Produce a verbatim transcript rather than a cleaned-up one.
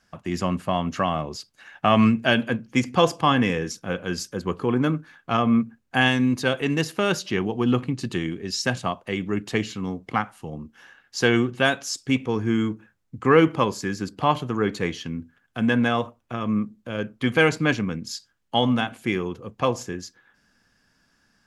these on-farm trials. Um, and, and these Pulse Pioneers, uh, as, as we're calling them. Um, and uh, in this first year, what we're looking to do is set up a rotational platform. So that's people who grow pulses as part of the rotation, and then they'll um, uh, do various measurements on that field of pulses